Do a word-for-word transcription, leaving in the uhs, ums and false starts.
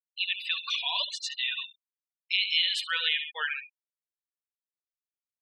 even feel called to do, it is really important.